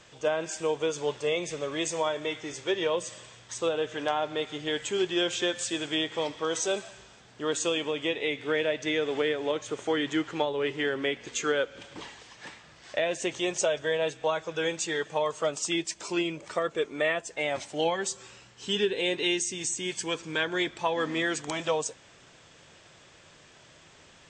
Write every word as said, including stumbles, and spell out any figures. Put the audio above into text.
dents, no visible dings. And the reason why I make these videos, so that if you're not making it here to the dealership, see the vehicle in person, you are still able to get a great idea of the way it looks before you do come all the way here and make the trip. As take you inside, very nice black leather interior, power front seats, clean carpet mats and floors, heated and A C seats with memory, power mirrors, windows,